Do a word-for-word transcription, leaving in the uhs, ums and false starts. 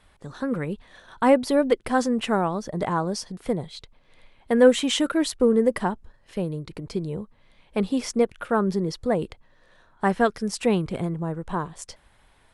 Though hungry, I observed that Cousin Charles and Alice had finished, and though she shook her spoon in the cup, feigning to continue, and he snipped crumbs in his plate, I felt constrained to end my repast.